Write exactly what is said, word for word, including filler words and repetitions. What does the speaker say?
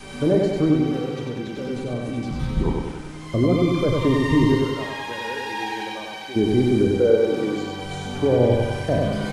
The next three words will be so southeast. A lucky question Peter to refer to his straw hat.